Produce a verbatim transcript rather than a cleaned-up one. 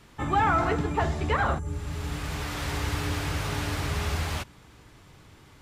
Where are we supposed to go?